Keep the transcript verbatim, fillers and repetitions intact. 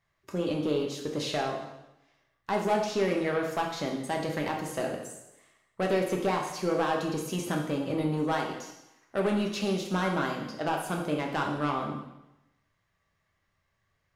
engaged with the show. I've loved hearing your reflections on different episodes, whether it's a guest who allowed you to see something in a new light, or when you changed my mind about something I've gotten wrong.